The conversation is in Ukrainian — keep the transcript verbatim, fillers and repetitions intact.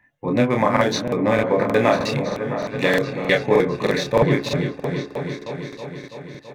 Вони вимагають складної координації, для якої використовуються